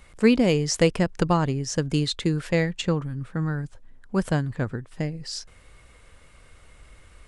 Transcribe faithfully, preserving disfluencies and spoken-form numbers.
Three days they kept the bodies of these two fair children from earth with uncovered face.